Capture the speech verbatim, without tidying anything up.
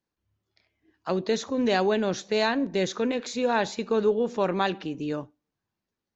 Hauteskunde hauen ostean deskonexioa hasiko dugu formalki, dio.